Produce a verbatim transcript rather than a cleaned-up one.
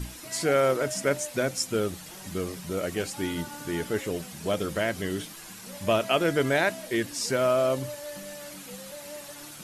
It's, uh, that's that's that's the, the the I guess the the official weather bad news. But other than that, it's um,